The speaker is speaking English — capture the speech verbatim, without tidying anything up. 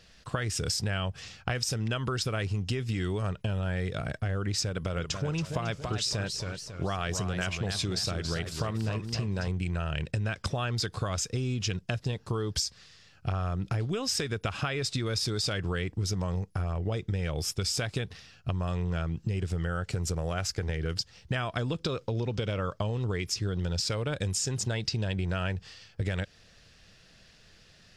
crisis. Now, I have some numbers that I can give you, on, and I, I already said about a twenty-five percent rise in the national suicide rate from nineteen ninety-nine, and that climbs across age and ethnic groups. Um, I will say that the highest U S suicide rate was among uh, white males, the second among um, Native Americans and Alaska Natives. Now, I looked a, a little bit at our own rates here in Minnesota, and since nineteen ninety-nine, again,